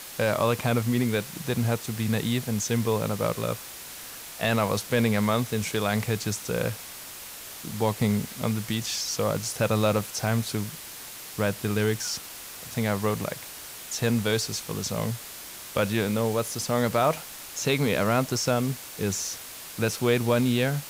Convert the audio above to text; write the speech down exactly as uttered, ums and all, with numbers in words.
uh, other kind of meaning that didn't have to be naive and simple and about love. And I was spending a month in Sri Lanka just uh, walking on the beach, so I just had a lot of time to write the lyrics. I think I wrote like ten verses for the song. But you know what's the song about? Take Me Around the Sun is let's wait one year